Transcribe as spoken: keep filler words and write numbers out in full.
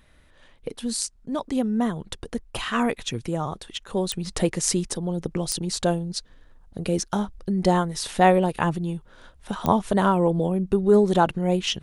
It was not the amount, but the character of the art which caused me to take a seat on one of the blossomy stones and gaze up and down this fairy-like avenue for half an hour or more in bewildered admiration.